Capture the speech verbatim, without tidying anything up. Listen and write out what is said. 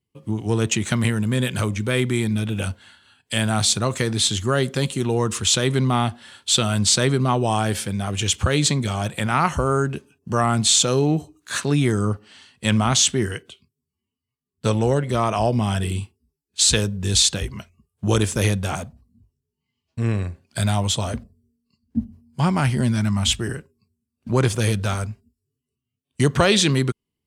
we'll let you come here in a minute and hold your baby and da da da. And I said, okay, this is great. Thank you, Lord, for saving my son, saving my wife. And I was just praising God. And I heard, Brian, so clear in my spirit, the Lord God Almighty said this statement: what if they had died? Mm. And I was like, why am I hearing that in my spirit? What if they had died? You're praising me because